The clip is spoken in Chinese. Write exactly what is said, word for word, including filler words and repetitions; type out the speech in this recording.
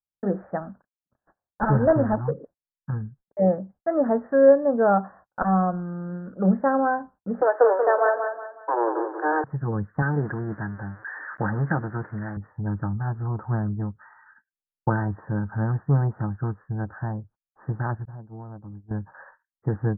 特别香啊。那你还会，嗯，对，那你还吃那个嗯龙虾吗？你喜欢吃龙虾吗？哦，龙虾其实我虾类都一般般，我很小的时候挺爱吃的，长大之后突然就不爱吃了，可能是因为小时候吃的太吃虾吃太多了，导致就是